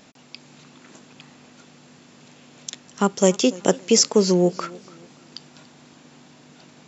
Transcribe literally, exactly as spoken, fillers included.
оплатить подписку звук